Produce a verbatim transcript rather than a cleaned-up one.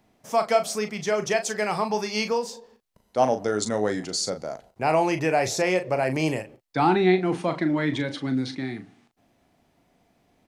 Fuck up, Sleepy Joe. Jets are gonna humble the Eagles. Donald, there is no way you just said that. Not only did I say it, but I mean it. Donnie, ain't no fucking way Jets win this game.